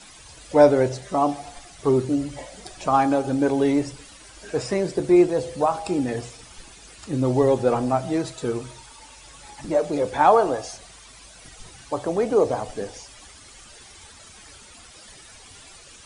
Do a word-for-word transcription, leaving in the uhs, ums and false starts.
whether it's Trump, Putin, China, the Middle East, there seems to be this rockiness in the world that I'm not used to, yet we are powerless. What can we do about this?